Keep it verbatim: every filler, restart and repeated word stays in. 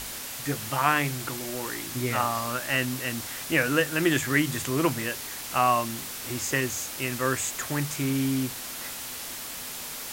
divine glory. Yes. Uh, and, and, you know, let, let me just read just a little bit. Um, he says in verse twenty,